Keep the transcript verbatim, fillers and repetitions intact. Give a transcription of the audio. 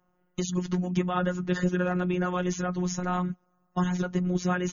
इस गुफ्तगू के बाद हज़रत खिज़र नबी अलैहिस्सलातु वस्सलाम और हज़रत मूसा